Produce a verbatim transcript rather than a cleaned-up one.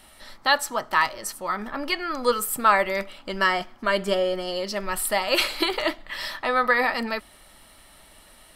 That's what that is for. I'm getting a little smarter in my, my day and age, I must say. I remember in my